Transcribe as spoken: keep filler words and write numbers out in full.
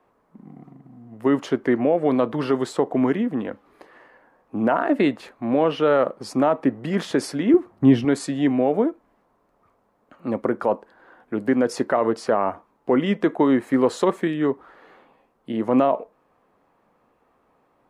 вивчити мову на дуже високому рівні, навіть може знати більше слів, ніж носії мови. Наприклад, людина цікавиться політикою, філософією, і вона